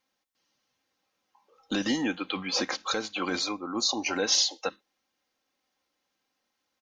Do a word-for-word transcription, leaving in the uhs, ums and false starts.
Les lignes d'autobus express du réseau de Los Angeles sont à